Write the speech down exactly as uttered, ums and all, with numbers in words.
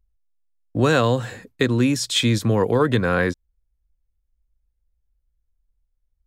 Well, at least she's more organized.